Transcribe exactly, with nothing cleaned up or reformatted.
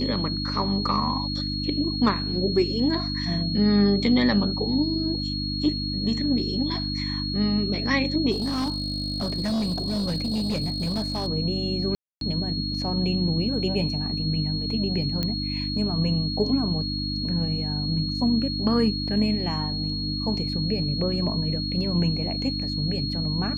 Tức là mình không có thích cái nước mặn của biển á, Ừm. ừm, cho nên là mình cũng ít đi tắm biển lắm. Ừm, bạn có hay đi tắm biển hông? Ờ, thực ra mình cũng là người thích đi biển á. Nếu mà so với đi du nếu mà so đi núi hoặc đi biển chẳng hạn thì mình là người thích đi biển hơn ấy. Nhưng mà mình cũng là một người, ờ, mình không biết bơi, cho nên là mình không thể xuống biển để bơi như mọi người được. Thế nhưng mà mình thì lại thích là xuống biển cho nó mát.